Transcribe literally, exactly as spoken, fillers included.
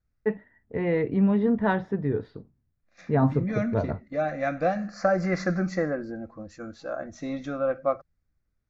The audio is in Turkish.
e, imajın tersi diyorsun Bilmiyorum ki. yansıttıkları. Yani, yani ben sadece yaşadığım şeyler üzerine konuşuyorum. Mesela hani seyirci olarak bak.